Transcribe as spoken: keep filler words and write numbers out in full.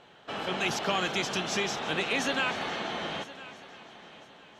from this kind of distances, and it isn't a